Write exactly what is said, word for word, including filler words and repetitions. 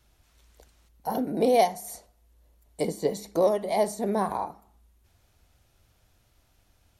A myth is as good as a mile.